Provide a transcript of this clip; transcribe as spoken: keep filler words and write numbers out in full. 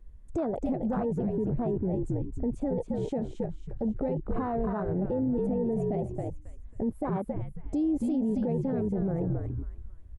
Still it kept rising through the pavement, until it shook a great pair of arms in the tailor's face, and said, "Do you see these great arms of mine?